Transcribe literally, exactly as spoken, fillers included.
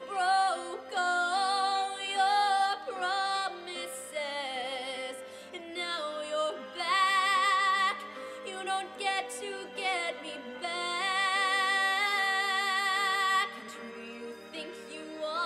broke all your promises, and now you're back. You don't get to get me back.